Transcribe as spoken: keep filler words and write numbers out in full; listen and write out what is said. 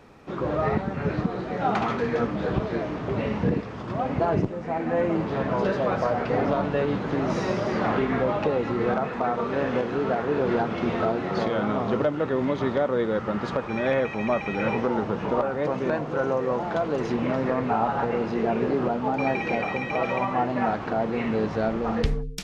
Dai, stesa a lei, cioè qualcosa a lei digo que si hubiera parado de vender cigarrillos y han quitado. Sí, no. Yo por ejemplo que fumo cigarro digo de pronto es para que uno deje de fumar, pero yo no compro el efecto de la gente. Entre los locales y no digo nada, pero cigarrillos igual man al que ha comprado man en la calle donde sea lo mismo.